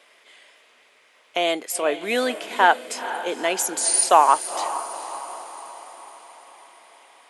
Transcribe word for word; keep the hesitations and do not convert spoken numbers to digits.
And so I really kept it nice and soft